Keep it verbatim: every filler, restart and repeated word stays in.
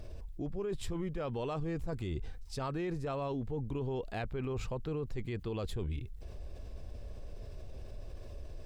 উপরের ছবিটা বলা হয়ে থাকে চাঁদের যাওয়া উপগ্রহ অ্যাপোলো সতেরো থেকে তোলা ছবি।